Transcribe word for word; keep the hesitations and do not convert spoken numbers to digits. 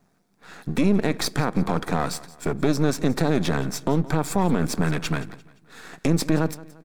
dem Expertenpodcast für Business Intelligence und Performance Management. Inspiration